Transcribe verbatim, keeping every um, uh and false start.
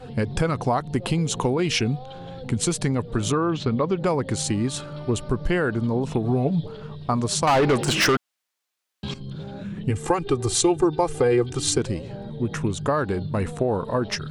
At ten o'clock, the king's collation, consisting of preserves and other delicacies, was prepared in the little room on the side of the church, in front of the silver buffet of the city, which was guarded by four archers.